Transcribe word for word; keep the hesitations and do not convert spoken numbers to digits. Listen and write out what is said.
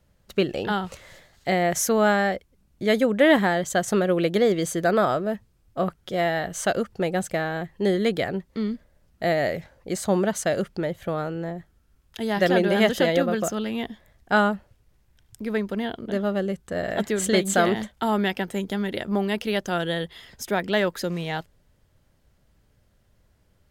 utbildning. Ja. Eh, så jag gjorde det här, så här som en rolig grej vid sidan av. Och eh, sa upp mig ganska nyligen. Mm. Eh, I somras sa jag upp mig från eh, ja, den myndigheten jag jobbar på. Så länge. Ja. Gud vad imponerande. Det var väldigt eh, slitsamt. Bägge. Ja, men jag kan tänka mig det. Många kreatörer strugglar ju också med att